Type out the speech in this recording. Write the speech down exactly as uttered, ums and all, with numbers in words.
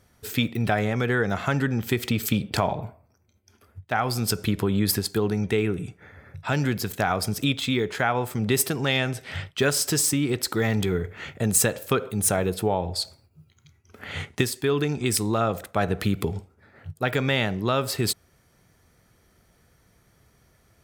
feet in diameter and one hundred fifty feet tall. Thousands of people use this building daily. Hundreds of thousands each year travel from distant lands just to see its grandeur and set foot inside its walls. This building is loved by the people, like a man loves his